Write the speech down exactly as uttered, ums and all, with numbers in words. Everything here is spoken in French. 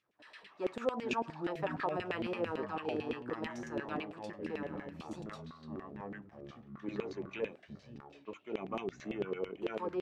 Il y a toujours des gens qui préfèrent quand même aller euh, dans les commerces, dans les boutiques euh, physiques. Dans les boutiques, plusieurs objets physiques. Parce que là-bas aussi, il euh, y a...